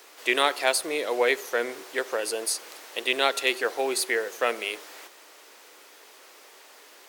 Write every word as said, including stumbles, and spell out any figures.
Do not cast me away from your presence, and do not take your Holy Spirit from me.